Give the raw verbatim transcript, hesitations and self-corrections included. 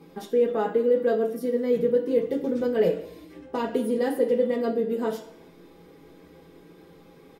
രാഷ്ട്രീയ പാർട്ടികളിൽ പ്രവർത്തിച്ചിരുന്ന ഇരുപത്തിയെട്ട് കുടുംബങ്ങളെ പാർട്ടി ജില്ലാ സെക്രട്ടറി അംഗം ബിബി ഹാഷ്